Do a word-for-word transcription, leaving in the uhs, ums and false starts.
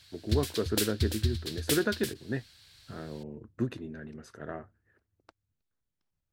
もう語学がそれだけできるとね、それだけでもね、あの武器になりますから、